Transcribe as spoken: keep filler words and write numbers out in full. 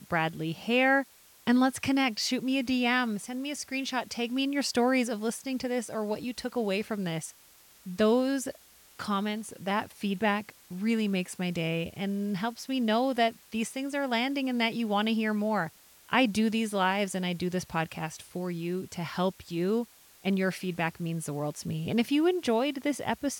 Bradley Hare. And let's connect. Shoot me a D M. Send me a screenshot. Tag me in your stories of listening to this or what you took away from this. Those comments, that feedback really makes my day and helps me know that these things are landing and that you want to hear more. I do these lives and I do this podcast for you to help you, and your feedback means the world to me. And if you enjoyed this episode,